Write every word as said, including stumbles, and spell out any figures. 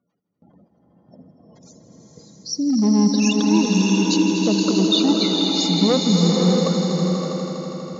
Салют, что значит подключать сводный звук?